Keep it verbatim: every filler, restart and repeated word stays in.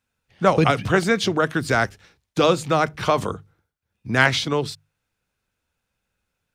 No, but, uh, Presidential Records Act does not cover national